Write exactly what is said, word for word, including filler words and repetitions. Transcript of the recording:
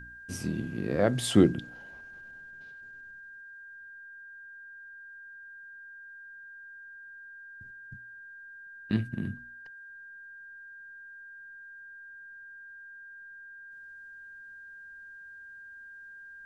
E é absurdo. Uhum.